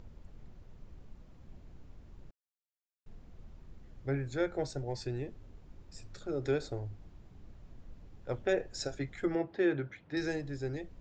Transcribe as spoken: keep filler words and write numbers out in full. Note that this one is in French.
Bah, j'ai déjà commencé à me renseigner. C'est très intéressant. Après, ça fait que monter depuis des années, des années.